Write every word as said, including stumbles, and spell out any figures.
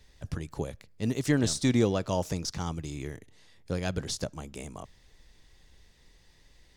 pretty quick. And if you're in yeah. a studio like All Things Comedy, you're, you're like, I better step my game up.